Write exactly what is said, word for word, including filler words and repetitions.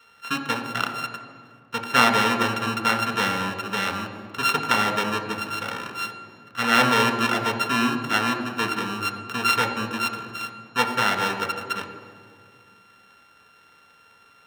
People will travel when from time to day to them to supply them with necessaries, and our maids and other food and provisions and necessities will travel with them.